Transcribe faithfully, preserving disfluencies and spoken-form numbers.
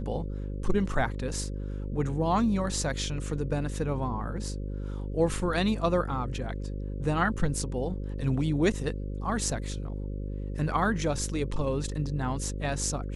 put in practice, would wrong your section for the benefit of ours, or for any other object, then our principle, and we with it, are sectional, and are justly opposed and denounced as such.